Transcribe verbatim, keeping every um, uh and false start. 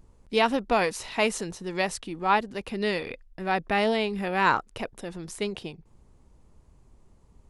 The other boats hastened to the rescue right at the canoe, and by bailing her out kept her from sinking.